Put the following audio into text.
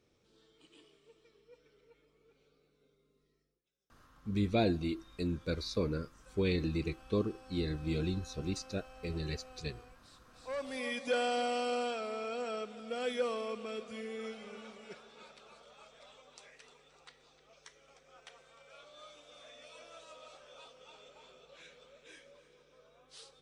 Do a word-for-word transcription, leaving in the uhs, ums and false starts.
Vivaldi en persona fue el director y el violín solista en el estreno.